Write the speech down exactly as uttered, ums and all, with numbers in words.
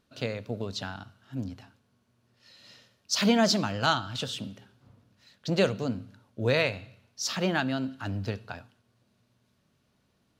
생각해 보고자 합니다. 살인하지 말라 하셨습니다. 그런데 여러분, 왜 살인하면 안 될까요?